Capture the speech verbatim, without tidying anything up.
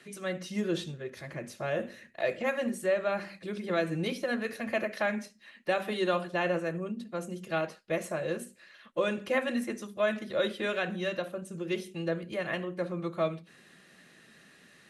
zu meinem tierischen Wildkrankheitsfall. Äh, Kevin ist selber glücklicherweise nicht an der Wildkrankheit erkrankt, dafür jedoch leider sein Hund, was nicht gerade besser ist. Und Kevin ist jetzt so freundlich, euch Hörern hier davon zu berichten, damit ihr einen Eindruck davon bekommt,